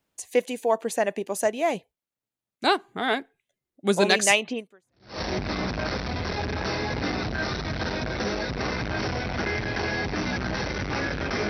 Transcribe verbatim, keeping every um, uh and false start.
fifty-four percent of people said yay. Oh, all right. Was the Only next nineteen percent.